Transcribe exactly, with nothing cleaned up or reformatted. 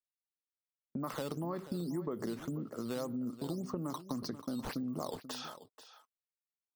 Nach erneuten Übergriffen werden Rufe nach Konsequenzen laut.